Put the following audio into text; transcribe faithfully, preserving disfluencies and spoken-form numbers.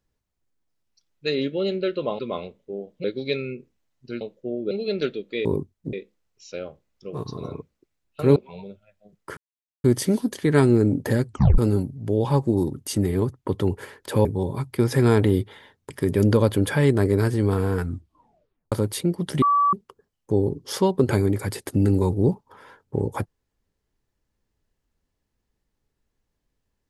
근데 일본인들도 많- 많고 외국인들도 많고 한국인들도 꽤 어, 있어요. 그리고 저는 어, 그럼 한국 방문을 해서 그, 그 친구들이랑은 대학교는 뭐 하고 지내요? 보통 저 뭐 학교 생활이 그 연도가 좀 차이 나긴 하지만 가서 친구들이 뭐 수업은 당연히 같이 듣는 거고 뭐 같이